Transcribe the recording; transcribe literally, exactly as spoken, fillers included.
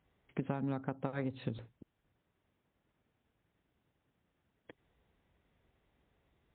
Güzel mülakatlar geçiririz.